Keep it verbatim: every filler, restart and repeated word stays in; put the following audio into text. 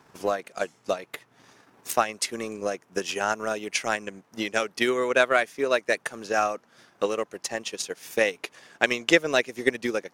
like a like fine-tuning like the genre you're trying to you know do or whatever. I feel like that comes out a little pretentious or fake. I mean, given like if you're gonna do like a